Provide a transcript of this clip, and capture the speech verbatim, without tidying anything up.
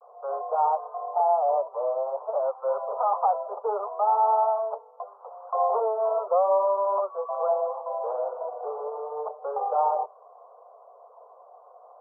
Forgot ever, ever brought to mind. Will old acquaintance be forgot?